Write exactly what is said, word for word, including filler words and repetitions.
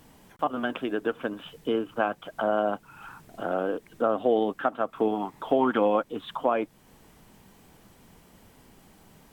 Fundamentally, the difference is that uh, uh, the whole Kantapur corridor is quite